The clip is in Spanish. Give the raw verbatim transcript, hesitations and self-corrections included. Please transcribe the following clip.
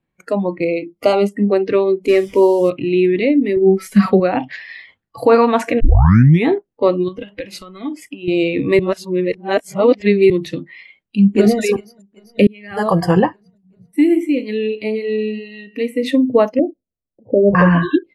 como que cada vez que encuentro un tiempo libre me gusta jugar. Juego más que nada con otras personas y me hago escribir mucho. Incluso he llegado ¿una consola? Sí, sí, sí, en el, en el PlayStation cuatro juego ah. con él